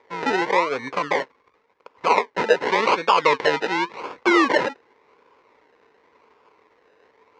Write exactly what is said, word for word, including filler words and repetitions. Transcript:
如果我们看到大的天使大的投资，